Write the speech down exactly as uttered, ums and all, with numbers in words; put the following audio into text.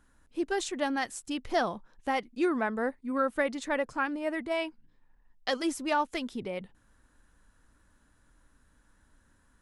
He pushed her down that steep hill that, you remember, you were afraid to try to climb the other day? At least we all think he did.